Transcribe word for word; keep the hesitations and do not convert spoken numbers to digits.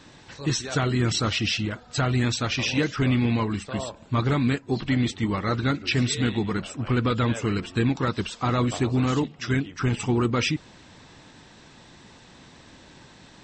ეს ძალიან საშიშია, ძალიან საშიშია ჩვენი მომავლისთვის, მაგრამ მე ოპტიმისტი ვარ, რადგან ჩემს მეგობრებს, უფლებადამცველებს, დემოკრატებს არავის ეგუნა, რომ ჩვენ ჩვენ ცხოვრებაში